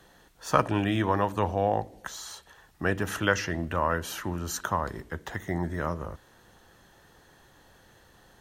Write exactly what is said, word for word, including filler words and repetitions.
Suddenly, one of the hawks made a flashing dive through the sky, attacking the other.